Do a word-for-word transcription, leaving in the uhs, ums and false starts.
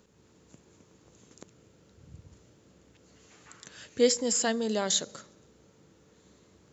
песня сами ляшек